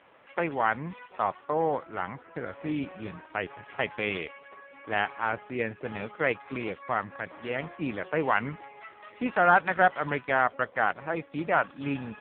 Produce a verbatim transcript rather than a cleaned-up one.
ไต้หวันตอบโต้หลังเซอร์ซี่เยือนไทเปและอาเซียนเสนอไกล่เกลี่ยความขัดแย้งจีนและไต้หวันที่สหรัฐนะครับอเมริกาประกาศให้ฝีดาษลิง